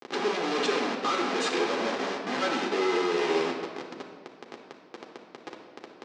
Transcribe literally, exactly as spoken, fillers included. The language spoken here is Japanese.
ところももちろんあるんですけれども、やはり、えー